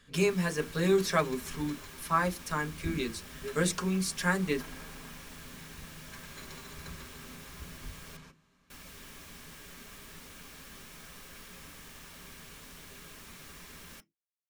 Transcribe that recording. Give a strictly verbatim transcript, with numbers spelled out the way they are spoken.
The game has a player travel through five time periods, rescuing stranded